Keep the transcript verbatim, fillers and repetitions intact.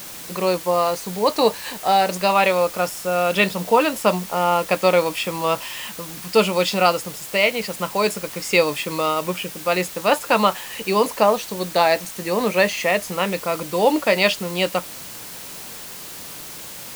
игрой в субботу, разговаривала как раз с Джеймсом Коллинсом, который, в общем, тоже в очень радостном состоянии сейчас находится, как и все, в общем, бывшие футболисты Вест Хэма, и он сказал, что вот да, этот стадион уже ощущается нами как дом, конечно, не так